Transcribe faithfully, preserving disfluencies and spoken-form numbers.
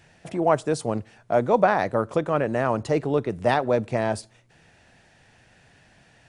After you watch this one, uh, go back or click on it now and take a look at that webcast.